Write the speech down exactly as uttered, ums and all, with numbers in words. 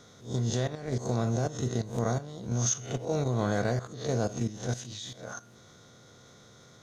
In genere i comandanti temporanei non sottopongono le reclute ad attività fisica.